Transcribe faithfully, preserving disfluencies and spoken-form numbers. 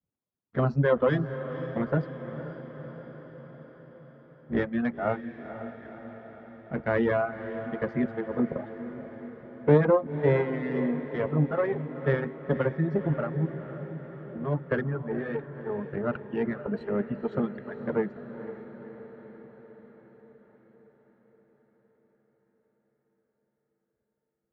¿Qué más, Santiago? ¿Todo bien? ¿Cómo estás? Bien, bien acá. Acá ya de casi saliendo para el trabajo. Pero eh, quería preguntar, oye, ¿te, te parece bien si comparamos unos términos de, de botella barranquilla que me pareció chistoso la última vez que revisé?